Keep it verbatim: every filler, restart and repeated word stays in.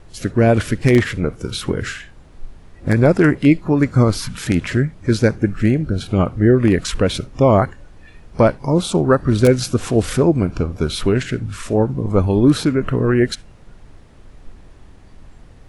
is the gratification of this wish. Another equally constant feature is that the dream does not merely express a thought, but also represents the fulfillment of this wish in the form of a hallucinatory experience.